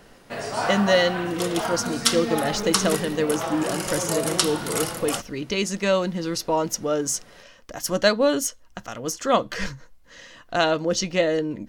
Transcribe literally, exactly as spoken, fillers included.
And then when we first meet Gilgamesh, they tell him there was the unprecedented global earthquake three days ago, and his response was, "That's what that was? I thought I was drunk." um, which again